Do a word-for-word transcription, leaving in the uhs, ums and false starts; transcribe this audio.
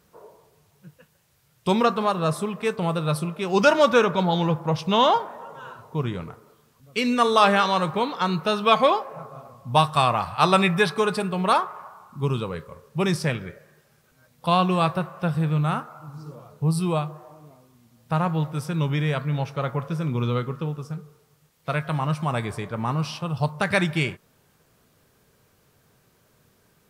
তোমরা তোমার রাসূলকে তোমাদের রাসূলকে ওদের মতো এরকম অমূলক প্রশ্ন করিও না। ইন্নাল্লাহা আমারকুম আন তাযবাহু বাকারা, আল্লাহ নির্দেশ করেছেন তোমরা গরু জবাই করো। বনি ইসরাঈলরে ক্বালু আতাত্তাখিযুনা হুজুয়া, তারা বলতেছে নবীরে আপনি মশকরা করতেছেন, গরু জবাই করতে বলতেছেন। তার একটা মানুষ মারা গেছে, এটা মানুষের হত্যাকারী কে?